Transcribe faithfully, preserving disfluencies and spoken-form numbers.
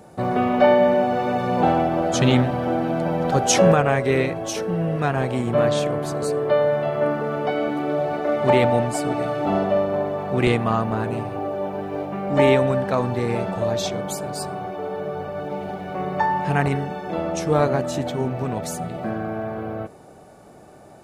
주님, 더 충만하게 충만하게 임하시옵소서. 우리의 몸속에, 우리의 마음 안에, 우리의 영혼 가운데 거하시옵소서. 하나님, 주와 같이 좋은 분 없습니다.